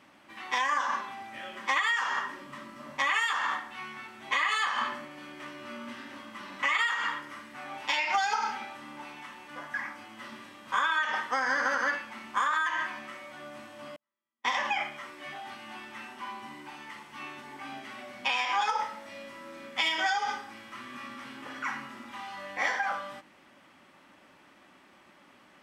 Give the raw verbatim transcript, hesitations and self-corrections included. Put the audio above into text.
Ow! Ow! Ow! Ow! Ow! Ow! On! On!